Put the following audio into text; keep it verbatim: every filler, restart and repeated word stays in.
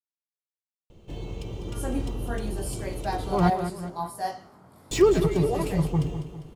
Some people prefer to use a straight spatula. I always use an offset.